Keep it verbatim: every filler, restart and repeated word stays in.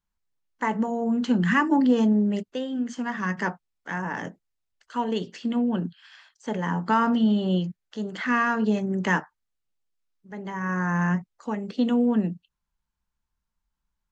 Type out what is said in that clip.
แปดโมงถึงห้าโมงเย็นมีตติ้งใช่ไหมคะกับอ่าคอลีกที่นู่นเสร็จแล้วก็มีกินข้าวเย็นกับบรรดาคนที่นู่น